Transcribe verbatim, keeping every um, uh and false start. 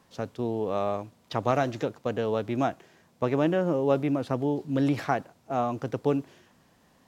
satu uh, cabaran juga kepada Y B Mart. Bagaimana Y B Mart Sabu melihat uh, kata pun